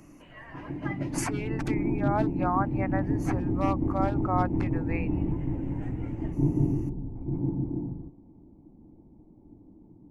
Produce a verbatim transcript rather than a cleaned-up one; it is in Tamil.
சேல்விழியால் யான் எனது செல்வாக்கால் காத்திடுவேன்.